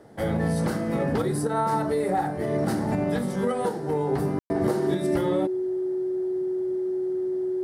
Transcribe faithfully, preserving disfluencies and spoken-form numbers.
A place I'd be happy. This road